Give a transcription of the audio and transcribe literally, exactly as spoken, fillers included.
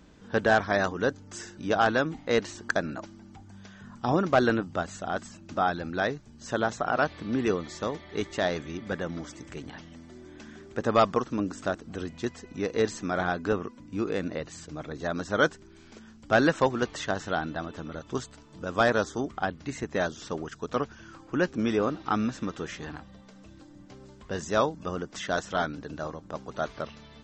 ህዳር ሃያ ሁለት የዓለም ኤድስ ቀን ነው። አሁን ባለንበት ሰዓት በዓለም ላይ ሰላሳ አራት ሚሊዮን ሰው ኤች አይ ቪ በደሙ ውስጥ ይገኛል። በተባበሩት መንግስታት ድርጅት የኤድስ መርሃ ግብር ዩ ኤን ኤድስ መረጃ መሰረት ባለፈው ሁለት ሺህ አስራ አንድ ዓመተ ምህረት ውስጥ በቫይረሱ አዲስ የተያዙ ሰዎች ቁጥር ሁለት ሚሊዮን አምስት መቶ ሺህ ነው። በዚያው በሁለት ሺህ አስራ አንድ እንደ አውሮፓ አቆጣጠር